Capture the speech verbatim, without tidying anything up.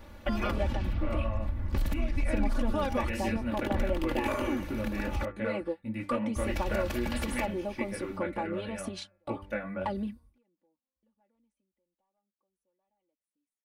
Se mostró impactado por la realidad. Luego, Cody se paró, se saludó con sus compañeros y yo, al mismo